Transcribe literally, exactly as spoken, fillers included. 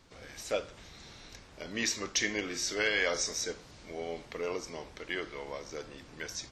Sad, mi smo činili sve, ja sam se u ovom prelaznom periodu, ova zadnjih mjeseci